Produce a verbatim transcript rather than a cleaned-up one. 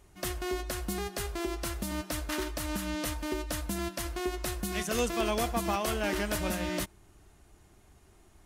Saludos para la guapa Paola que anda por ahí.